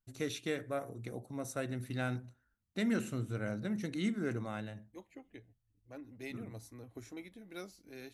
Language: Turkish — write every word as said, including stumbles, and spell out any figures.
keşke ba- okumasaydım filan demiyorsunuzdur herhalde, değil mi? Çünkü iyi bir bölüm halen. Yok yok ya. Ben beğeniyorum Hı. aslında. Hoşuma gidiyor. Biraz e,